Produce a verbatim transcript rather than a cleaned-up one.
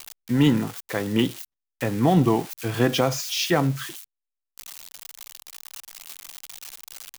Min kaj mi en mondo reĝas ĉiam tri.